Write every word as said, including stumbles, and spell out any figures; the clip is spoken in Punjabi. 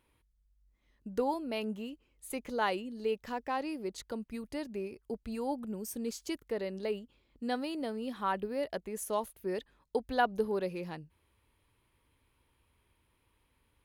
ਦੋ ਮਹਿੰਗੀ ਸਿਖਲਾਈ ਲੇਖਾਕਾਰੀ ਵਿੱਚ ਕੰਪਿਊਟਰ ਦੇ ਉਪਯੋਗ ਨੂੰ ਸੁਨਿਸ਼ਚਿਤ ਕਰਨ ਲਈ ਨਵੇਂ ਨਵੇਂ ਹਾਰਡਵੇਅਰ ਅਤੇ ਸਾਫਟਵੇਅਰ ਉਪਲਬਧ ਹੋ ਰਹੇ ਹਨ।